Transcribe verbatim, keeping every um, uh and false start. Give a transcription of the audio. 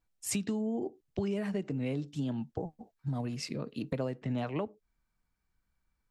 Si tú pudieras detener el tiempo, Mauricio, y, pero detenerlo